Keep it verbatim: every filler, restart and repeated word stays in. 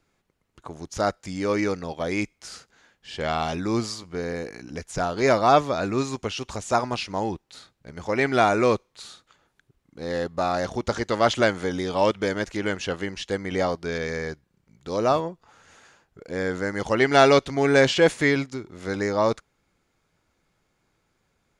קבוצת יו-יו נוראית, שהלוז, ב... לצערי הרב, הלוז הוא פשוט חסר משמעות. הם יכולים לעלות אה, באיכות הכי טובה שלהם ולהיראות באמת כאילו הם שווים שתי מיליארד אה, דולר, אה, והם יכולים לעלות מול שפילד ולהיראות